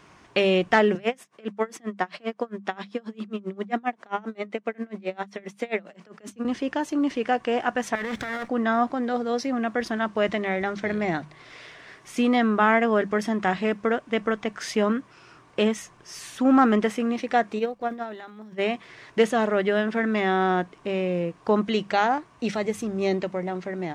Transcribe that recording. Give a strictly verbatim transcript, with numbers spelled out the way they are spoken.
Eh, tal vez el porcentaje de contagios disminuya marcadamente, pero no llega a ser cero. ¿Esto qué significa? Significa que a pesar de estar vacunados con dos dosis, una persona puede tener la enfermedad. Sin embargo, el porcentaje de, pro- de protección es sumamente significativo cuando hablamos de desarrollo de enfermedad eh, complicada y fallecimiento por la enfermedad.